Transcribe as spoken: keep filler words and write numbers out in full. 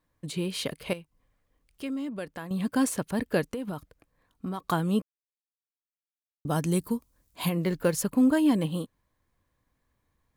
مجھے شک ہے کہ میں برطانیہ کا سفر کرتے وقت مقامی تبادلے کو ہینڈل کر سکوں گا یا نہیں۔